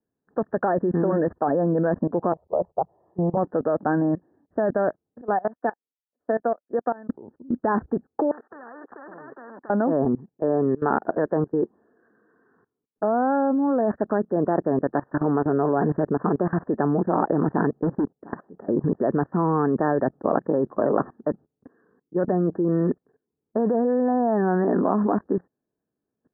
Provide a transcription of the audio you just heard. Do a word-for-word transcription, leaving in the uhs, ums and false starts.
totta kai siis mm. tunnistaa jengi myös niin kuin kasvoista, mm. mutta tota, niin, se, että ehkä se, että jotain tähtikuvia en, en, mä jotenkin, öö, mulle ehkä kaikkein tärkeintä tässä hommassa on ollut aina se, että mä saan tehdä sitä musaa ja mä saan esittää sitä ihmisille, että mä saan käydä tuolla keikoilla, et jotenkin edelleen on vahvasti